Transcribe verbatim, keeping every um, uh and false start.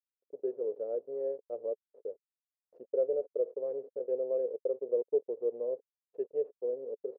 Uklidilo řádně a hladce. Přípravě na zpracování jsme věnovali opravdu velkou pozornost, včetně školení okrskových